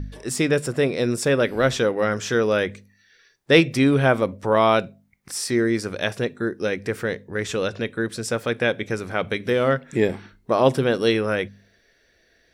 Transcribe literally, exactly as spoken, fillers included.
See, that's the thing. And say like Russia, where I'm sure like they do have a broad series of ethnic group, like different racial ethnic groups and stuff like that because of how big they are. Yeah. But ultimately, like